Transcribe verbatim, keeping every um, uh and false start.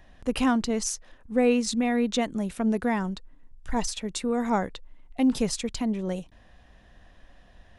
The Countess raised Mary gently from the ground, pressed her to her heart, and kissed her tenderly.